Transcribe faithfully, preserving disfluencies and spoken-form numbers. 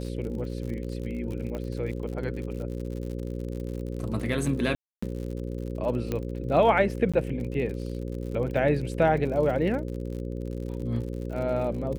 والام ار سي بي والام ار سي سايك والحاجات دي كلها. طب ما انت كده لازم بلاب. اه بالظبط، ده هو عايز تبدا في الامتياز. لو انت عايز مستعجل قوي عليها آه ما